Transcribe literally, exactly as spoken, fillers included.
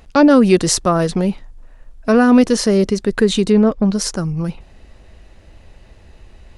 I know you despise me. Allow me to say it is because you do not understand me.